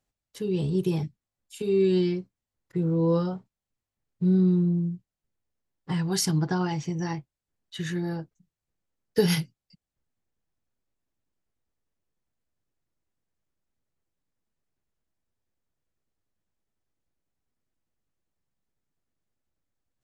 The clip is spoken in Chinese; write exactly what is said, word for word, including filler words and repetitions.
就远一点，去，比如，嗯，哎，我想不到哎，现在就是对，